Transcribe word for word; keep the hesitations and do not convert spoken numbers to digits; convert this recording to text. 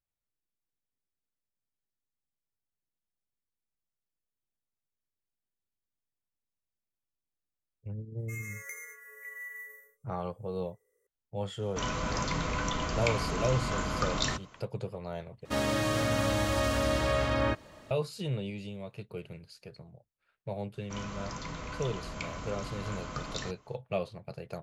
うん。なるほど。面白いですね。ラオス、ラオスは実は私行ったことがないので、ラオス人の友人は結構いるんですけども、まあ本当にみんな、そうですね、フランスに住んでた人と結構ラオスの方いた